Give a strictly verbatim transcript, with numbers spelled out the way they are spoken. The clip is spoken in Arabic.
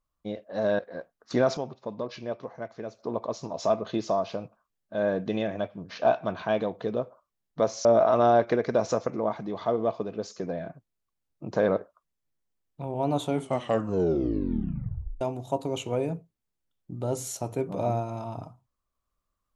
آه، في ناس ما بتفضلش ان هي تروح هناك، في ناس بتقول لك اصلا الاسعار رخيصه عشان آه، الدنيا هناك مش امن حاجه وكده. بس آه، انا كده كده هسافر لوحدي وحابب اخد الريسك ده يعني. انت ايه رايك؟ هو انا شايفها حاجة مخاطرة شوية، بس هتبقى